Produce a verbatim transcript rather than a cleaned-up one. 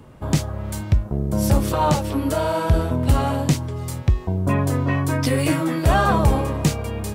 So far from the past. Do you know